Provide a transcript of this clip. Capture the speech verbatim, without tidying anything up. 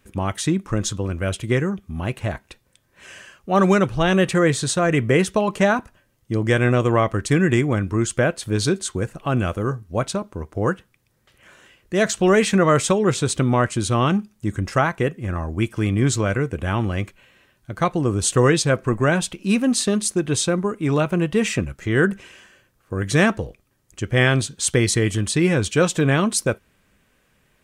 Moxie Principal Investigator Mike Hecht. Want to win a Planetary Society baseball cap? You'll get another opportunity when Bruce Betts visits with another What's Up report. The exploration of our solar system marches on. You can track it in our weekly newsletter, The Downlink. A couple of the stories have progressed even since the December eleventh edition appeared. For example, Japan's space agency has just announced that